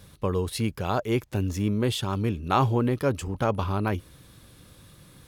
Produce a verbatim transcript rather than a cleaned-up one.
پڑوسی کا ایک تنظیم میں شامل نہ ہونے کا جھوٹا بہانہ